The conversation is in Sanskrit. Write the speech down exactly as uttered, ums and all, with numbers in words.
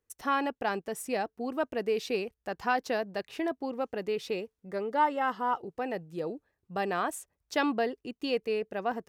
राजस्थानप्रान्तस्य पूर्वप्रदेशे तथा च दक्षिणपूर्वप्रदेशे गङ्गायाः उपनद्यौ बनास् चम्बल् इत्येते प्रवहतः।